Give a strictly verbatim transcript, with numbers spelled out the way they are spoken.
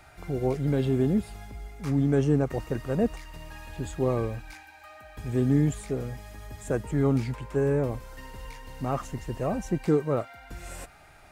pour imager Vénus ou imager n'importe quelle planète, que ce soit euh, Vénus, euh, Saturne, Jupiter, Mars, et cetera. C'est que voilà,